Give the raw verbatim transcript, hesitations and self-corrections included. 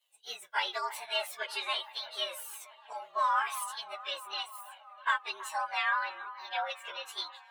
is vital to this, which is, I think, is lost in the business up until now, and, you know, it's going to take